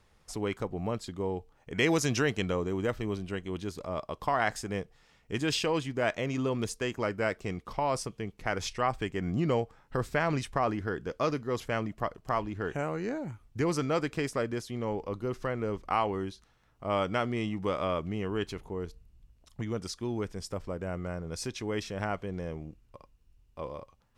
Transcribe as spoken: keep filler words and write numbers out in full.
away a couple months ago. And they wasn't drinking, though. They definitely wasn't drinking. It was just a, a car accident. It just shows you that any little mistake like that can cause something catastrophic. And, you know, her family's probably hurt. The other girl's family pro- probably hurt. Hell yeah. There was another case like this, you know, a good friend of ours, uh, not me and you, but uh, me and Rich, of course, we went to school with and stuff like that, man. And a situation happened, and uh,